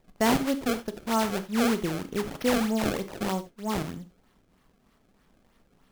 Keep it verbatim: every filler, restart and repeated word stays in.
that which is the cause of unity is still more itself one.